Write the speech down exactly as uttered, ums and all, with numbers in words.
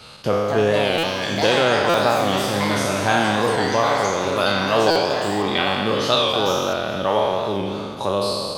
طب الدايرة تبع مثلا مثلا هل نروح البحر ولا بقى نروح على طول، يعني نروح شط ولا نروح على طول خلاص؟